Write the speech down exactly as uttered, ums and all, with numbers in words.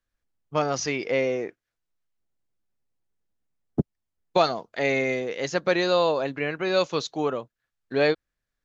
Bueno, sí, eh, bueno, eh, ese periodo, el primer periodo fue oscuro. Luego